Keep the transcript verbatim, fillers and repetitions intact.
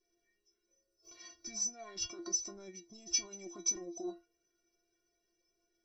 Ты знаешь, как остановить, нечего нюхать руку.